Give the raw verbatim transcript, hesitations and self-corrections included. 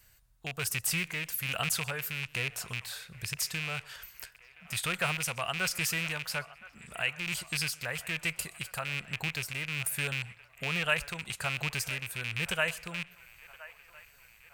oberste Ziel gilt, viel anzuhäufen, Geld und Besitztümer. Die Stoiker haben das aber anders gesehen, die haben gesagt, eigentlich ist es gleichgültig, ich kann ein gutes Leben führen ohne Reichtum, ich kann ein gutes Leben führen mit Reichtum.